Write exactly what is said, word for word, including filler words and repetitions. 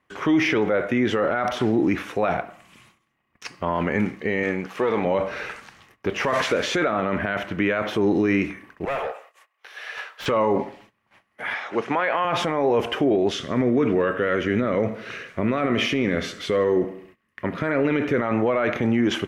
crucial that these are absolutely flat. Um, and, and furthermore, the trucks that sit on them have to be absolutely level. So with my arsenal of tools, I'm a woodworker, as you know. I'm not a machinist, so I'm kind of limited on what I can use for